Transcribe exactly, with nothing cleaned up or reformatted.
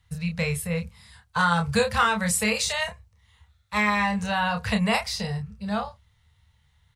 be basic. Um, good conversation and uh, connection, you know?